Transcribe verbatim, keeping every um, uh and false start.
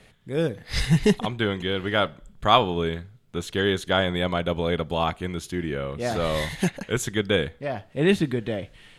Good. I'm doing good. We got probably the scariest guy in the M I A A to block in the studio. Yeah. So it's a good day. Yeah, it is a good day.